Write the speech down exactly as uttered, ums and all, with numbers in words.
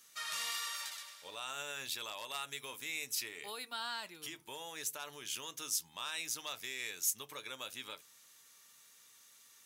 Olá, Ângela. Olá, amigo ouvinte. Oi, Mário. Que bom estarmos juntos mais uma vez no programa Viva